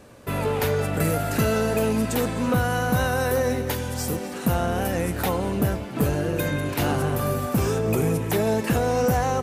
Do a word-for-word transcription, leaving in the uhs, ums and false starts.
เปรียบเธอดังจุดหมายสุดท้ายของนักเดินทางเมื่อเจอเธอแล้ว